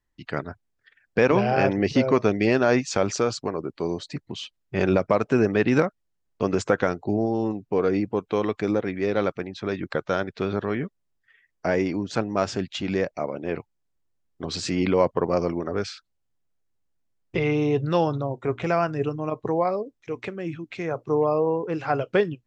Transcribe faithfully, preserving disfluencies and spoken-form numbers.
mexicana. Pero en Claro, México claro. también hay salsas, bueno, de todos tipos. En la parte de Mérida, donde está Cancún, por ahí, por todo lo que es la Riviera, la península de Yucatán y todo ese rollo, ahí usan más el chile habanero. No sé si lo ha probado alguna vez. Eh, no, no, creo que el habanero no lo ha probado. Creo que me dijo que ha probado el jalapeño.